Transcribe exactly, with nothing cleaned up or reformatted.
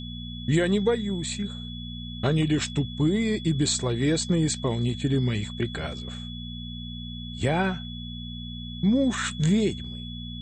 Я не боюсь их. Они лишь тупые и бессловесные исполнители моих приказов. Я муж ведьмы.